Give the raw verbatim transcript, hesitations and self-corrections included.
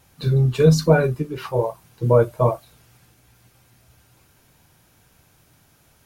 "Doing just what I did before," the boy thought.